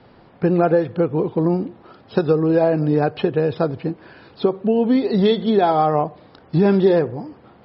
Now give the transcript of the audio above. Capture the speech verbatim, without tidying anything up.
ဘင်္ဂလားဒေ့ရှ်ဘက်ကိုအကုန်လုံးဆက်သွယ်လို့ရတဲ့နေရာဖြစ်တယ်စသဖြင့်ဆိုတော့ပိုပြီးအရေးကြီးတာကတော့ရမ်းပြဲပေါ့